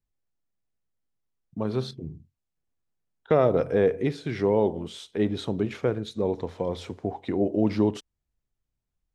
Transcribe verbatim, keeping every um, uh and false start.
Mas assim, cara, é, esses jogos, eles são bem diferentes da Lota Fácil, porque, ou, ou de outros